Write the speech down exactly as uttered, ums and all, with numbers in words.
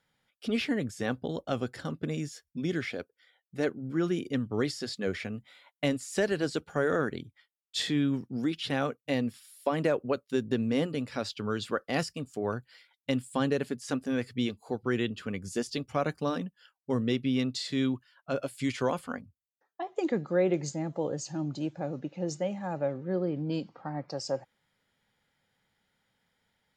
Can you share an example of a company's leadership that really embraced this notion and set it as a priority to reach out and find out what the demanding customers were asking for and find out if it's something that could be incorporated into an existing product line or maybe into a, a future offering? I think a great example is Home Depot, because they have a really neat practice of